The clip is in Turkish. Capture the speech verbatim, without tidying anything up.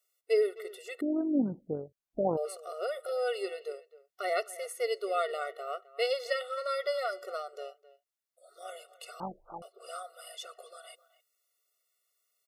ve ürkütücü görünmemişti. Oz ağır ağır yürüdü. Ayak sesleri duvarlarda ve ejderhalarda yankılandı. Umarım ki uyanmayacak olan